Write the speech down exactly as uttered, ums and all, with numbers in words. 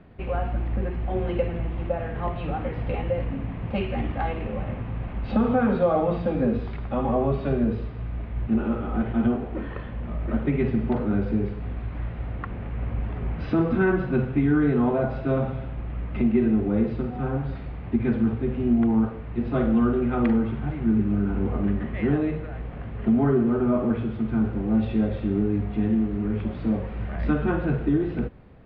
lessons because it's only going to make you better and help you understand it and take the anxiety away. Sometimes, though, I will say this. Um, I will say this, and I, I, I don't. I think it's important that I say this. Sometimes the theory and all that stuff can get in the way sometimes because we're thinking more. It's like learning how to worship. How do you really learn how to? I mean, really, the more you learn about worship, sometimes the less you actually really genuinely worship. So sometimes the theory stuff